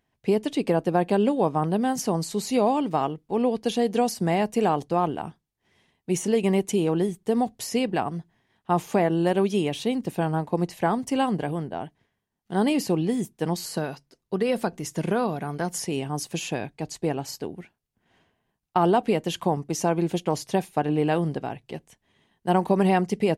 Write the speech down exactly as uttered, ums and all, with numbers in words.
Peter tycker att det verkar lovande med en sån social valp och låter sig dras med till allt och alla. Visserligen är Theo lite mopsig ibland. Han skäller och ger sig inte förrän han kommit fram till andra hundar. Men han är ju så liten och söt och det är faktiskt rörande att se hans försök att spela stor. Alla Peters kompisar vill förstås träffa det lilla underverket. När de kommer hem till Peter